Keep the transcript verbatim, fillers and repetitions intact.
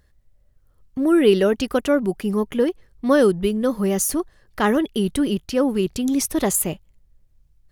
মোৰ ৰে'লৰ টিকটৰ বুকিঙক লৈ মই উদ্বিগ্ন হৈ আছোঁ কাৰণ এইটো এতিয়াও ৱেইটিং লিষ্টত আছে।